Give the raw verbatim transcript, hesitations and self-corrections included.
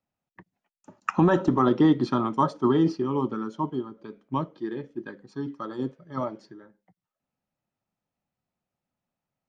Ometi pole keegi saanud vastu Walesi oludele sobivate T M A C-i rehvidega sõitvale Evansile.